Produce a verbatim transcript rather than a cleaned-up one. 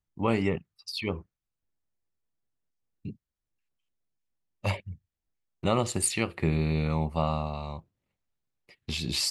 Ouais, il y a- c'est sûr. Non, non, c'est sûr que on va.